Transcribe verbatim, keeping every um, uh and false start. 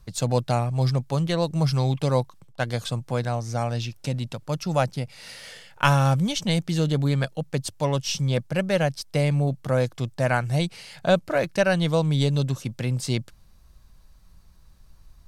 keď sobota, možno pondelok, možno útorok, tak jak som povedal, záleží, kedy to počúvate. A v dnešnej epizóde budeme opäť spoločne preberať tému projektu Terran. Hej, projekt Terran je veľmi jednoduchý princíp.